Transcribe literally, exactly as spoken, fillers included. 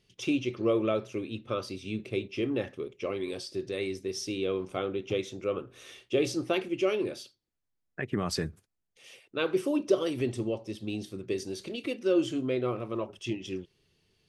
strategic rollout through ePass's U K gym network. Joining us today is the C E O and founder, Jason Drummond. Jason, thank you for joining us. Thank you, Martin. Now, before we dive into what this means for the business, can you give those who may not have an opportunity to